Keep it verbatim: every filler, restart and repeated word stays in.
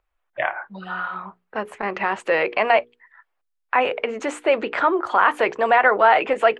Yeah. Wow, that's fantastic. And I, I just, they become classics no matter what. Because like